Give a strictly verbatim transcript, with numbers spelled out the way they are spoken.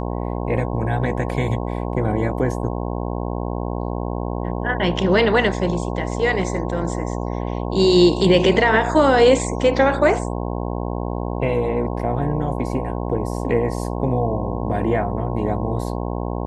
Era como una meta que, que me había puesto. Ay, qué bueno, bueno, felicitaciones entonces. ¿Y, y de qué trabajo es? ¿Qué trabajo es? Eh, trabajo en una oficina, pues es como variado, ¿no? Digamos,